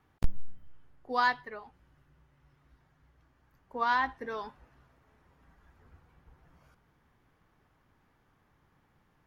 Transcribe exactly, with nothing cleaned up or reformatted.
Cuatro. Cuatro.